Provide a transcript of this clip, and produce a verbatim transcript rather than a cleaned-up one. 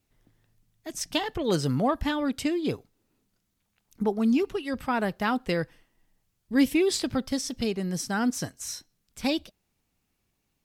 That's capitalism. More power to you. But when you put your product out there, refuse to participate in this nonsense. Take